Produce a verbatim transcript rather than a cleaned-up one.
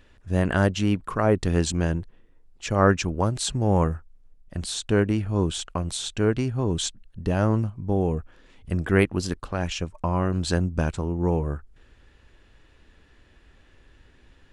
Then Ajib cried to his men, "Charge once more," and sturdy host on sturdy host down bore, and great was the clash of arms and battle roar.